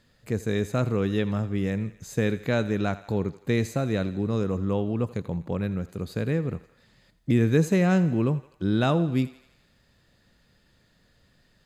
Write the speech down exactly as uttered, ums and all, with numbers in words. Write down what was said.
que se desarrolle más bien cerca de la corteza de alguno de los lóbulos que componen nuestro cerebro. Y desde ese ángulo, la ubicación